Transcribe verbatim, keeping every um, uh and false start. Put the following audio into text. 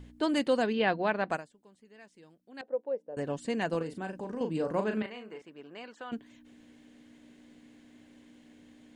donde todavía aguarda para su consideración una propuesta de los senadores Marco Rubio, Robert Menéndez y Bill Nelson